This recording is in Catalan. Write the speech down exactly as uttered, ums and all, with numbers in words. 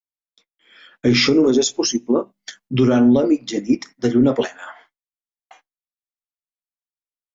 Això només és possible durant la mitjanit de lluna plena.